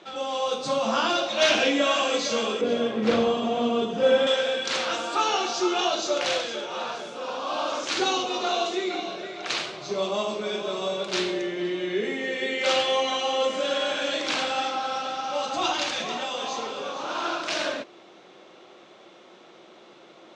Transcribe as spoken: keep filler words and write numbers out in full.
با تو حق احیا شده یاده از تو شورا شده جاودانی جاودانی یا زینب با تو حق احیا شده